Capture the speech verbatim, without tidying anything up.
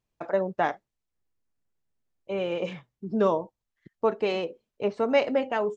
a preguntar. Eh, no, porque eso me, me causó